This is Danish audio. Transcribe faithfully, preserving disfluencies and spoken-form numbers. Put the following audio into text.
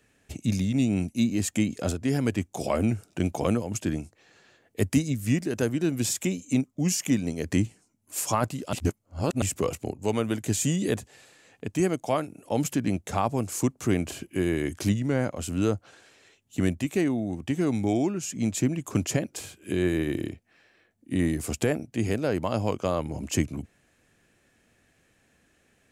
i ligningen E S G, altså det her med det grønne, den grønne omstilling, at, det i virkelig, at der virkelig vil ske en udskilning af det fra de andre spørgsmål, hvor man vel kan sige, at, at det her med grøn omstilling, carbon footprint, øh, klima osv., jamen det kan, jo, det kan jo måles i en temmelig kontant øh, øh, forstand. Det handler i meget høj grad om, om teknologi.